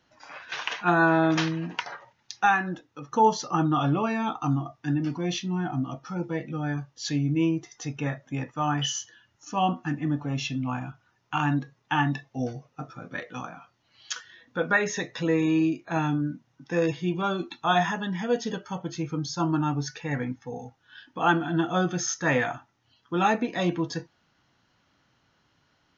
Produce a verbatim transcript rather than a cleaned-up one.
Um, and of course, I'm not a lawyer, I'm not an immigration lawyer, I'm not a probate lawyer, so you need to get the advice from an immigration lawyer and and or a probate lawyer. But basically, um, the, he wrote, I have inherited a property from someone I was caring for, but I'm an overstayer. Will I be able to